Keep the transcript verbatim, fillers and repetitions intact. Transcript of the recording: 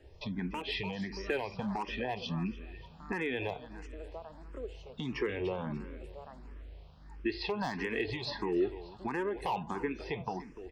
Çünkü Russian Excel on больше versions than even internet alone. This search engine is useful whenever complex and simple